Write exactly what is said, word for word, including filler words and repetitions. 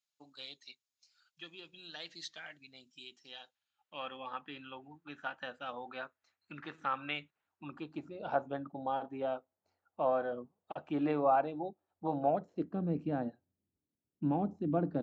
लोग गए थे, जो भी अपनी लाइफ स्टार्ट भी नहीं किए थे यार और वहाँ पे इन लोगों के साथ ऐसा हो गया। उनके सामने उनके किसी हस्बैंड को मार दिया और अकेले वो आ रहे वो वो मौत से कम है क्या यार? मौत से बढ़कर